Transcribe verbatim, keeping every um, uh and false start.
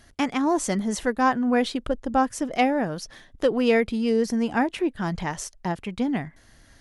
And Allison has forgotten where she put the box of arrows that we are to use in the archery contest after dinner.